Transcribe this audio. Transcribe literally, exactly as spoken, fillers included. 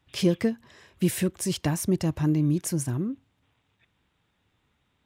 Kirke, wie fügt sich das mit der Pandemie zusammen?